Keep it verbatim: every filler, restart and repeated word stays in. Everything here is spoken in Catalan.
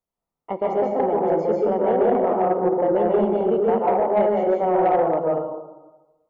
Aquesta comença simplement amb el comportament que indica una reacció de l'avaluador.